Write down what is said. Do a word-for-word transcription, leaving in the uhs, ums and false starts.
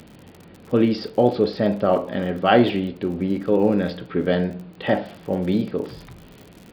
Police also sent out an advisory to vehicle owners to prevent theft from vehicles.